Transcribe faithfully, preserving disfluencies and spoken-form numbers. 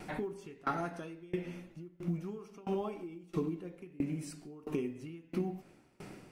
করছে তারা চাইবে যে পুজোর সময় এই ছবিটাকে রিলিজ করতে, যেহেতু